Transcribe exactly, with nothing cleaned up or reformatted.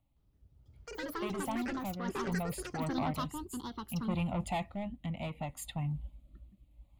They designed drivers for most Dwarf artists, including Otakra and Aphex Twin.